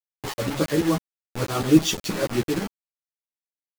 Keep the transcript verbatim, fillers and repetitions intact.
خريطة حلوة ما اتعملتش كتير قبل كده،